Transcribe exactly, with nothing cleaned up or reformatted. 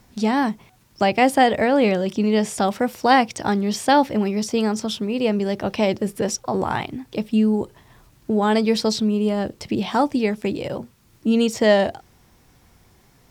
Yeah. Like I said earlier, like you need to self-reflect on yourself and what you're seeing on social media and be like, okay, does this align? If you wanted your social media to be healthier for you, you need to